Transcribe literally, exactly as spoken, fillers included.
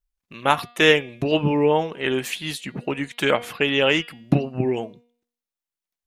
Martin Bourboulon est le fils du producteur Frédéric Bourboulon.